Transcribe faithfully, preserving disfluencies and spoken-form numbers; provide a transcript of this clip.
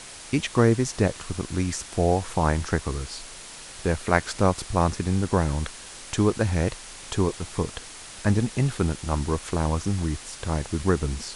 Each grave is decked with at least four fine tricolours. They are flagstaffs planted in the ground, two at the head, two at the foot, and an infinite number of flowers and wreaths tied with ribbons.